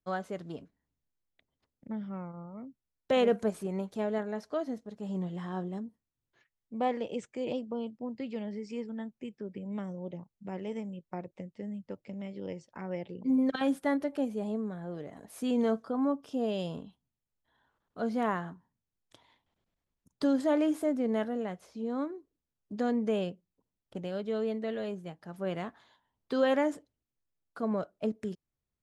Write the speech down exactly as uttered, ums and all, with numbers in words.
va a ser bien. Ajá. de- Pero pues tienen que hablar las cosas porque si no las hablan. Vale, es que ahí voy el punto y yo no sé si es una actitud inmadura, ¿vale? De mi parte, entonces necesito que me ayudes a verlo. No es tanto que seas inmadura, sino como que, o sea, tú saliste de una relación donde, creo yo viéndolo desde acá afuera, tú eras como el pilar.